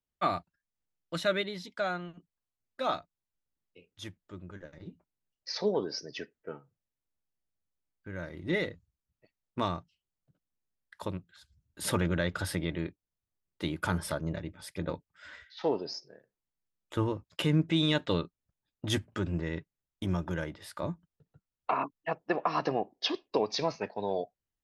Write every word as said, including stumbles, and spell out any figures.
まあ、おしゃべり時間がえ、じゅっぷんぐらいそうですね、じゅっぷん。ぐらいで、まあ、こん、それぐらい稼げるっていう換算になりますけど、そうですね。と、検品やとじゅっぷんで今ぐらいですか？あ、いや、でも、あ、でも、ちょっと落ちますね、この、